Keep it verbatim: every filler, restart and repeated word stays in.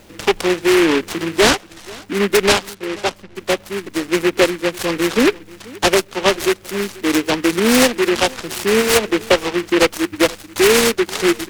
proposer aux Tunisiens une démarche participative de végétalisation des rues, avec pour objectif de les embellir, de les rafraîchir, de favoriser la biodiversité, de créer du